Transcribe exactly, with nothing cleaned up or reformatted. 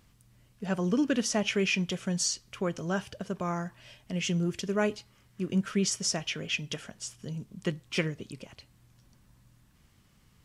You have a little bit of saturation difference toward the left of the bar, and as you move to the right, you increase the saturation difference, the, the jitter that you get.